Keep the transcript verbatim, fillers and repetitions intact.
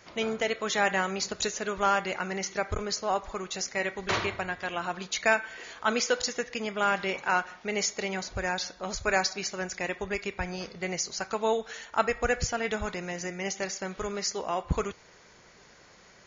Nyní tedy požádám místopředsedu vlády a ministra průmyslu a obchodu České republiky pana Karla Havlíčka a místopředsedkyni vlády a ministryni hospodářství Slovenské republiky paní Denisu Sakovou, aby podepsali dohody mezi Ministerstvem průmyslu a obchodu